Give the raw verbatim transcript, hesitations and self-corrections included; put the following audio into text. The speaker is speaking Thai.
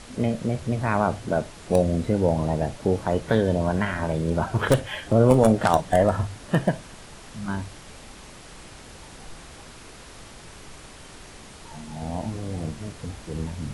ไม่ไม่ไม่ทราบว่าแบบวงชื่อวงอะไรแบบฟูไฟเตอร์ในวันหน้าอะไรอย่างนี้ป่ะมันว่าวงเก่าไปป่ะมาอ๋อเออไม่คุ้นๆนะ